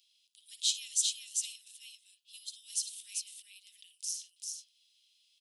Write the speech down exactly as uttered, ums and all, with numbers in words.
When she asked him for a favor, he was always afraid of evidence.